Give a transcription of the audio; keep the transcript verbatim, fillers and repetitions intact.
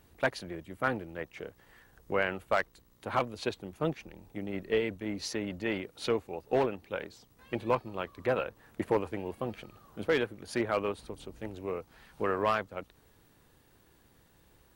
complexity that you find in nature, where in fact to have the system functioning you need A, B, C, D, so forth, all in place, interlocking like together before the thing will function. It's very difficult to see how those sorts of things were, were arrived at